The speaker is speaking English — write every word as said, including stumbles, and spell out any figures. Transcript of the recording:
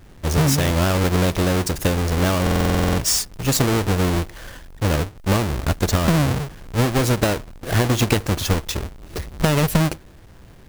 as in saying, I already make loads of things, and now I'm it's just an ordinary, you know, mum at the time. Mm. What was it that, how did you get them to talk to you? Like, I think